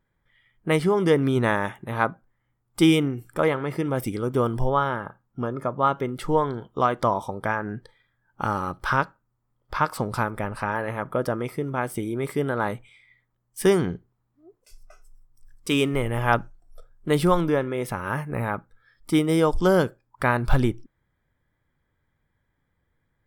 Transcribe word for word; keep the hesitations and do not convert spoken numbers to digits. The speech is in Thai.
ในช่วงเดือนมีนานะครับจีนก็ยังไม่ขึ้นภาษีรถยนต์เพราะว่าเหมือนกับว่าเป็นช่วงรอยต่อของการอ่าพักพักสงครามการค้านะครับก็จะไม่ขึ้นภาษีไม่ขึ้นอะไรซึ่งจีนเนี่ยนะครับในช่วงเดือนเมษายนนะครับจีนได้ยกเลิกการผลิต